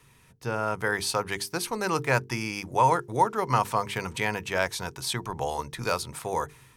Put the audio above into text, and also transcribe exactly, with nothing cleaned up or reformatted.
uh, various subjects. This one, they look at the wardrobe malfunction of Janet Jackson at the Super Bowl in two thousand four.